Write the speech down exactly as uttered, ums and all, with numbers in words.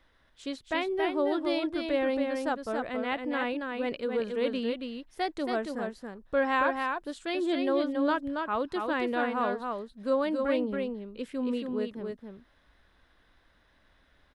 She spent the whole day preparing the supper, and at night, when it was ready, said to her son, "Perhaps the stranger knows not how to find our house. Go and bring him if you meet with him."